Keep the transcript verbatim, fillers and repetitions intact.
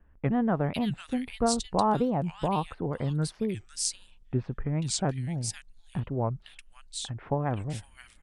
In another instant, both body and box were in the sea, disappearing suddenly, at once and forever.